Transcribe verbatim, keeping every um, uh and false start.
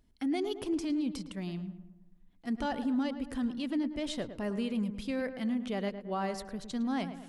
And then he continued to dream, and thought he might become even a bishop by leading a pure, energetic, wise Christian life.